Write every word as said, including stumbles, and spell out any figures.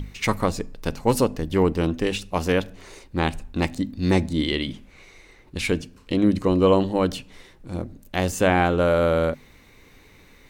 csak azért, tehát hozott egy jó döntést azért, mert neki megéri. És hogy én úgy gondolom, hogy ezzel